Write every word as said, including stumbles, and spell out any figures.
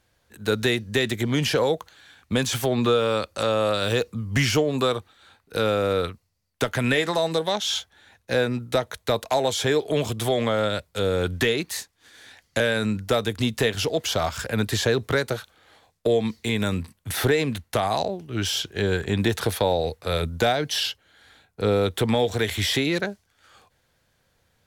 Dat deed, deed ik in München ook. Mensen vonden uh, heel bijzonder uh, dat ik een Nederlander was. En dat ik dat alles heel ongedwongen uh, deed. En dat ik niet tegen ze opzag. En het is heel prettig om in een vreemde taal, dus uh, in dit geval uh, Duits, uh, te mogen regisseren.